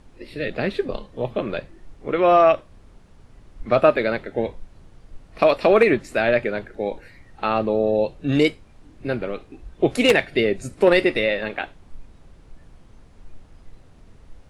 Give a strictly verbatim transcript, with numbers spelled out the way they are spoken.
しない大丈夫なのわかんない。俺は、バターというかなんかこう、た、倒れるって言ったらあれだけどなんかこう、あの、ね、なんだろう、起きれなくてずっと寝てて、なんか、